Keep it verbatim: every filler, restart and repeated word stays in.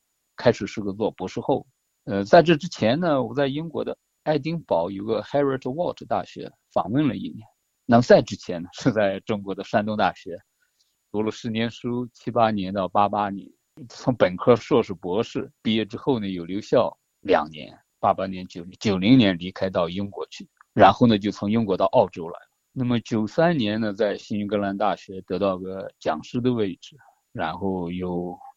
开始是个做博士后。呃，在这之前呢，我在英国的爱丁堡有个 Heriot Watt 大学访问了一年。那么在之前呢，是在中国的山东大学读了十年书，七八年到八八年，从本科、硕士、博士毕业之后呢，有留校两年，八八年、九九零年离开到英国去，然后呢就从英国到澳洲来了。那么九三年呢，在新英格兰大学得到个讲师的位置，然后又